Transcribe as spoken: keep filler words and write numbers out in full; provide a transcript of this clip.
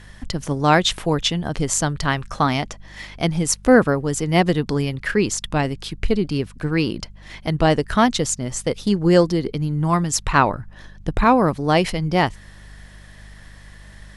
of the large fortune of his sometime client, and his fervor was inevitably increased by the cupidity of greed, and by the consciousness that he wielded an enormous power, the power of life and death.